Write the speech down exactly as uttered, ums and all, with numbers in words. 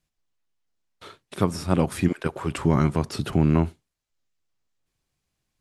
Ich glaube, das hat auch viel mit der Kultur einfach zu tun, ne?